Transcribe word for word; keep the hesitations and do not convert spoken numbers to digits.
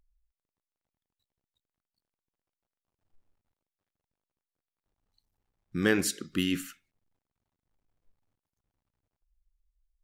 minced beef,